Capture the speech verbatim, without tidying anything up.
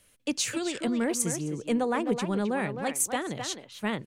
It truly, it truly immerses, immerses you in the language, in the language you want to learn, learn, like Spanish, Spanish, French,